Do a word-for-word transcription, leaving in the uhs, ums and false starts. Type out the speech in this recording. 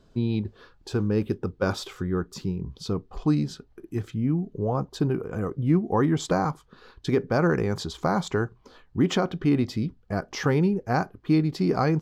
need to make it the best for your team. So please, if you want to know, you or your staff to get better at ANSYS faster, reach out to P A D T at training at P A D T I N